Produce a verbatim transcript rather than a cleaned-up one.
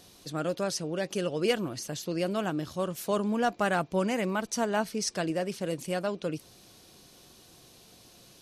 Maroto asegura que el Gobierno está estudiando la mejor fórmula para poner en marcha la fiscalidad diferenciada autorizada.